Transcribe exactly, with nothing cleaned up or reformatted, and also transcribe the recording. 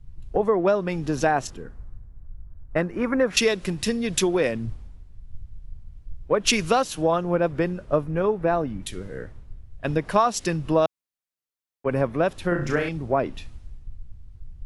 overwhelming disaster. And even if she had continued to win, what she thus won would have been of no value to her, and the cost in blood would have left her drained white.